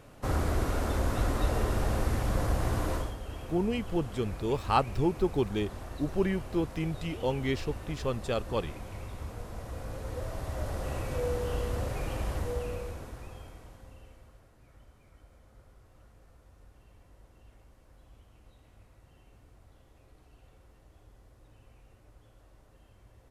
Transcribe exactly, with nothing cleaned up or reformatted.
কনুই পর্যন্ত হাত ধৌত করলে উপরিউক্ত তিনটি অঙ্গে শক্তি সঞ্চার করে।